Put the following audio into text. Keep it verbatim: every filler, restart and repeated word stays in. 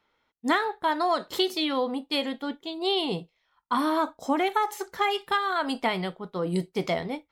なんかの記事を見てるときに、ああ、これが使いか、みたいなことを言ってたよね。